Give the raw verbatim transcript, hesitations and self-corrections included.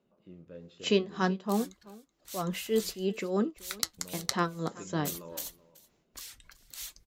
Chin Han Tong, Huang Shi Ti Zhun, and Tang Laksai.